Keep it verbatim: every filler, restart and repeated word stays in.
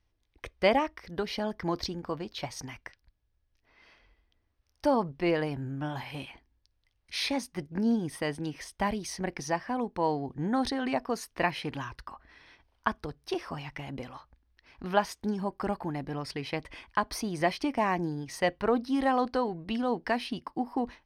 Kterak došel k Motřínkovi česnek. To byly mlhy. Šest dní se z nich starý smrk za chalupou nořil jako strašidlátko. A to ticho, jaké bylo. Vlastního kroku nebylo slyšet a psí zaštěkání se prodíralo tou bílou kaší k uchu